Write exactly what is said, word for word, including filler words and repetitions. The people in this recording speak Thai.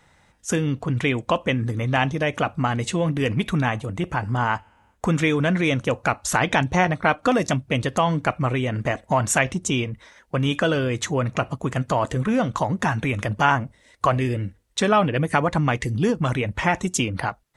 ซึ่งคุณริวก็เป็นหนึ่งในนั้นที่ได้กลับมาในช่วงเดือนมิถุนายนที่ผ่านมาคุณริวนั้นเรียนเกี่ยวกับสายการแพทย์นะครับก็เลยจำเป็นจะต้องกลับมาเรียนแบบออนไซต์ที่จีนวันนี้ก็เลยชวนกลับมาคุยกันต่อถึงเรื่องของการเรียนกันบ้างก่อนอื่นช่วยเล่าหน่อยได้ไหมครับว่าทำไมถึงเลือกมาเรียนแพทย์ที่จีนครับ